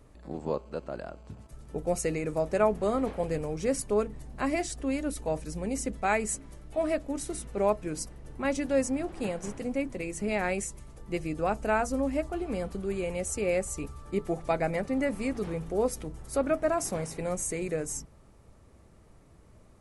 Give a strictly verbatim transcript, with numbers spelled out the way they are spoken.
o voto detalhado. O conselheiro Walter Albano condenou o gestor a restituir os cofres municipais com recursos próprios, mais de dois mil quinhentos e trinta e três reais, devido ao atraso no recolhimento do I N S S e por pagamento indevido do imposto sobre operações financeiras.